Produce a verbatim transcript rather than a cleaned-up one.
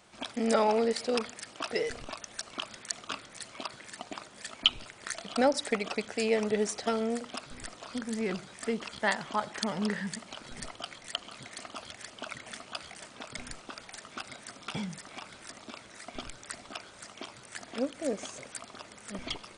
No, a little bit. It melts pretty quickly under his tongue. Because he has a big, fat, hot tongue. Look at this.